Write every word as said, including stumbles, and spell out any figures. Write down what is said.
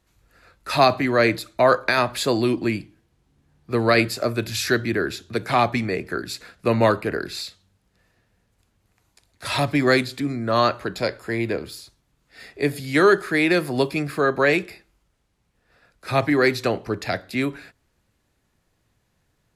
Copyrights are absolutely the rights of the distributors, the copy makers, the marketers. Copyrights do not protect creatives. If you're a creative looking for a break, copyrights don't protect you.